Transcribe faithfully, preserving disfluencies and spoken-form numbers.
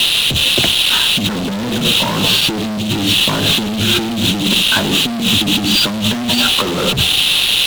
The bed or ceiling is partially filled with icing which is sometimes colored.